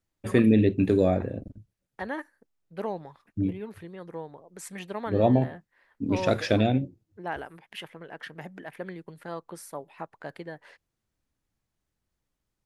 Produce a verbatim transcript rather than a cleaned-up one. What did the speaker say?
فيلم اللي تنتجه على؟ انا دراما، مليون في المية دراما، بس مش دراما دراما، ال مش اه د- اكشن يعني؟ لا لا، ما بحبش افلام الاكشن، بحب الافلام اللي يكون فيها قصة وحبكة كده.